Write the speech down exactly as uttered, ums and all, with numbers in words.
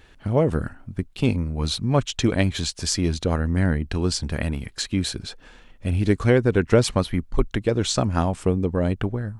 However, the king was much too anxious to see his daughter married to listen to any excuses, and he declared that a dress must be put together somehow for the bride to wear.